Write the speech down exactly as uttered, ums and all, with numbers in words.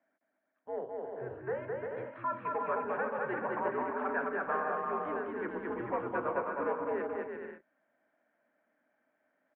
근데 탑 이거 많이 말했는데 이거 가면 안 된다. 여기는 이게 뭐지? 우리 파수가 나가서 그렇게